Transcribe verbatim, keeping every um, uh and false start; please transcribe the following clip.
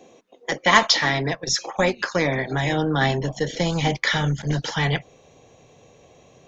At that time, it was quite clear in my own mind that the thing had come from the planet